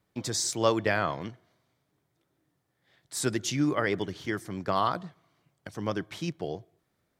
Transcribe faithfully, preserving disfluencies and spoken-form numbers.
to slow down so that you are able to hear from God and from other people